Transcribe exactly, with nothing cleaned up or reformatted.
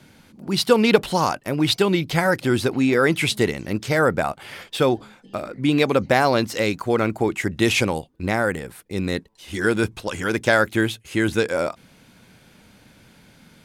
we still need a plot, and we still need characters that we are interested in and care about. So uh, being able to balance a quote-unquote traditional narrative in that here are the, here are the characters, here's the... Uh,